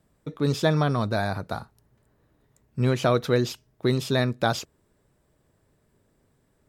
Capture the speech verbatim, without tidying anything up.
ક્વિન્સલેન્ડમાં નોંધાયા હતા. New south Wales, Queensland, તાસ